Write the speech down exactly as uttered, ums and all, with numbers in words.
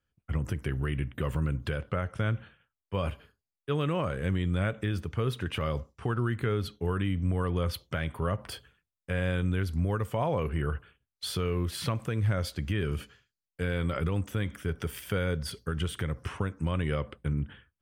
I don't think they rated government debt back then. But Illinois, I mean, that is the poster child. Puerto Rico's already more or less bankrupt, and there's more to follow here. So something has to give. And I don't think that the feds are just going to print money up and